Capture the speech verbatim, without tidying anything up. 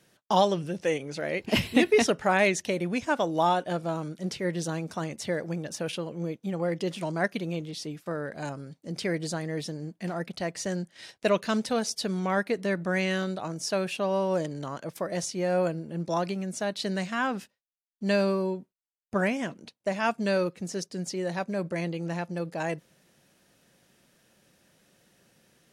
all of the things, right? You'd be surprised, Katie. We have a lot of um, interior design clients here at Wingnut Social. We, you know, we're a digital marketing agency for um, interior designers and, and architects, and that'll come to us to market their brand on social and not, for S E O and, and blogging and such. And they have no brand. They have no consistency. They have no branding. They have no guide.